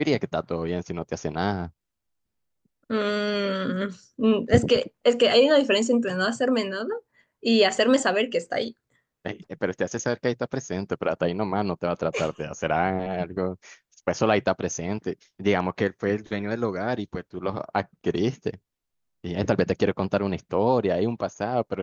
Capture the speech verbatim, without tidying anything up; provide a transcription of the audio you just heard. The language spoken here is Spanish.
Diría que está todo bien si no te hace nada. Mm, mm, es que, es que hay una diferencia entre no hacerme nada y hacerme saber que está ahí. Ey, eh, pero te hace saber que ahí está presente, pero hasta ahí nomás no te va a tratar de hacer algo. Pues solo ahí está presente. Digamos que él fue el dueño del hogar y pues tú lo adquiriste. Y él tal vez te quiere contar una historia, hay un pasado, pero